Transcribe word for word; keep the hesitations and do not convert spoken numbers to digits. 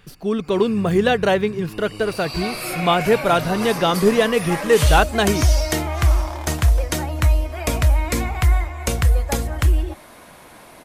स्कूलकडून महिला ड्रायव्हिंग इन्स्ट्रक्टरसाठी माझे प्राधान्य गांभीर्याने घेतले जात नाही.